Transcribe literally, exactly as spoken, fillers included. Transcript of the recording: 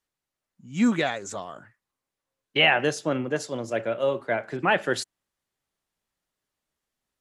you guys are. Yeah, this one, this one was like, a, oh crap, because my first